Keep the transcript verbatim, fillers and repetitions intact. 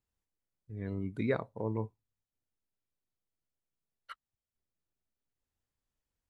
El diablo.